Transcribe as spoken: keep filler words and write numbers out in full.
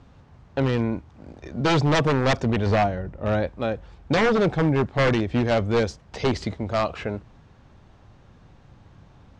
I mean, there's nothing left to be desired, all right? Like, no one's going to come to your party if you have this tasty concoction.